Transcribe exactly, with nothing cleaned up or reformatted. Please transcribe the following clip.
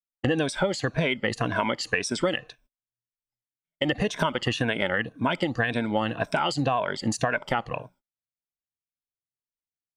And then those hosts are paid based on how much space is rented. In the pitch competition they entered, Mike and Brandon won one thousand dollars in startup capital.